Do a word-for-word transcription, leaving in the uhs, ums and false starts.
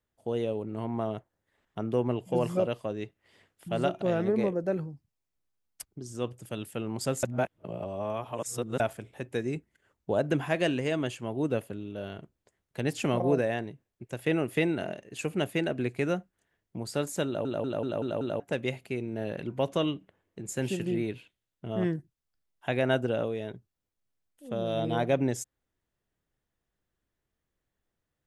اخويا وان هم عندهم القوة بالظبط. الخارقة دي. فلا بالظبط يعني ويعملوا ما جاي بدلهم. بالظبط. فال- في المسلسل بقى آه، خلاص طلع في الحتة دي، وقدم حاجة اللي هي مش موجودة في ال كانتش اه. موجودة يعني. انت فين فين شفنا فين قبل كده مسلسل او او او او او او بيحكي ان البطل انسان شرير. شرير. اه، امم. حاجة نادرة قوي يعني. فانا يعني عجبني